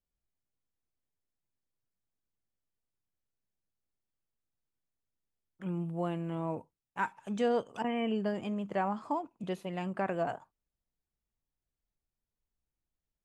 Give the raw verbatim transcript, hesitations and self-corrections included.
Bueno, ah, yo el do- en mi trabajo, yo soy la encargada.